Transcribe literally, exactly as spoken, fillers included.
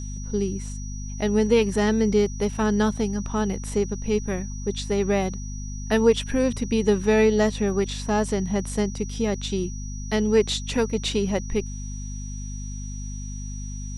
police, and when they examined it, they found nothing upon it save a paper, which they read, and which proved to be the very letter which Sazen had sent to Kihachi, and which Chokichi had picked